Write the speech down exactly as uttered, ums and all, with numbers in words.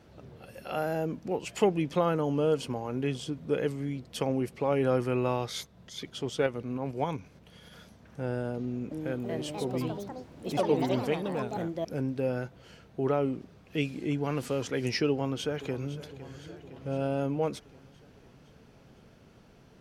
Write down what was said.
Um, what's probably playing on Merv's mind is that every time we've played over the last six or seven, I've won. Um, and he's probably, he's probably been thinking about that. And uh, although he, he won the first leg and should have won the second, um, once